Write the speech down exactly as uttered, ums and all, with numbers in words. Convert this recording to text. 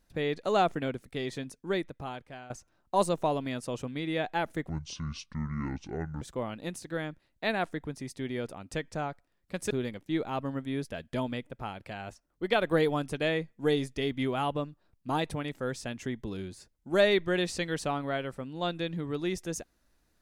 page, allow for notifications, rate the podcast. Also follow me on social media at Frequency Studios underscore on Instagram and at Frequency Studios on TikTok, including a few album reviews that don't make the podcast. We got a great one today, Ray's debut album, My twenty-first Century Blues. Ray, British singer-songwriter from London who released this